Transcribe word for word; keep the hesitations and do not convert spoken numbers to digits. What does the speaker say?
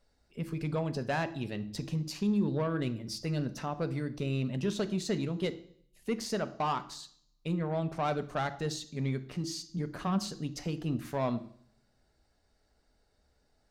if we could go into that even, to continue learning and staying on the top of your game. And just like you said, you don't get fixed in a box in your own private practice. You know, you're cons- you're constantly taking from